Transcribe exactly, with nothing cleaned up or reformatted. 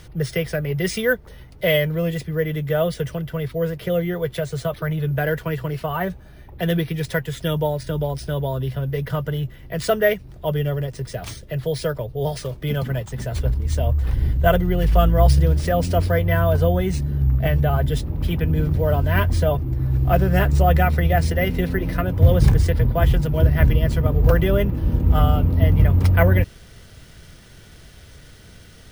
mistakes I made this year and really just be ready to go. So twenty twenty-four is a killer year, which sets us up for an even better twenty twenty-five. And then we can just start to snowball and snowball and snowball and become a big company. And someday I'll be an overnight success. And Full Circle will also be an overnight success with me. So that'll be really fun. We're also doing sales stuff right now, as always, and uh, just keeping moving forward on that. So other than that, that's all I got for you guys today. Feel free to comment below with specific questions. I'm more than happy to answer about what we're doing um, and, you know, how we're going to